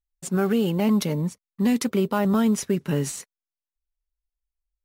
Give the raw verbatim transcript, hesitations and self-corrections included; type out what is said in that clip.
marine engines, notably by minesweepers.